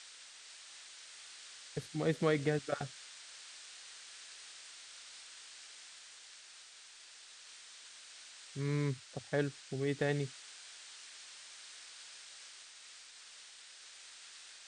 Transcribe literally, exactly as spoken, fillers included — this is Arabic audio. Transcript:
اسمه اسمه ايه الجهاز بقى؟ امم طب حلو، وايه تاني؟